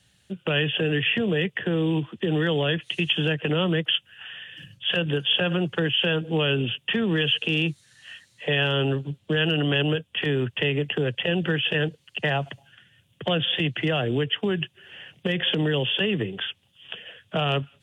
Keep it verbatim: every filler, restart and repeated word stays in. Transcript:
by Senator Shoemake, who in real life teaches economics, said that seven percent was too risky and ran an amendment to take it to a ten percent cap plus C P I, which would make some real savings. Uh,